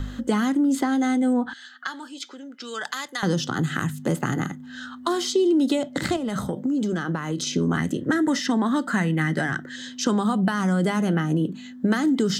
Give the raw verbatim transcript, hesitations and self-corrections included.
در میزنن و اما هیچ کدوم جرئت نداشتن حرف بزنن. آشیل میگه خیلی خوب، میدونم برای چی اومدین، من با شماها کاری ندارم، شماها برادر منین، من دشمن